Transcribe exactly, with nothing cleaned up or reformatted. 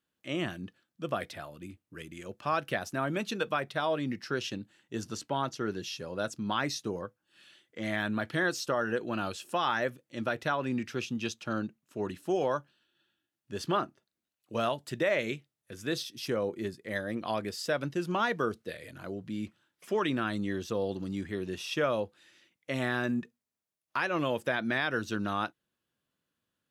and the Vitality Radio podcast. Now, I mentioned that Vitality Nutrition is the sponsor of this show. That's my store. And my parents started it when I was five, and Vitality Nutrition just turned forty-four this month. Well, today, as this show is airing, August seventh, is my birthday, and I will be forty-nine years old when you hear this show. And I don't know if that matters or not.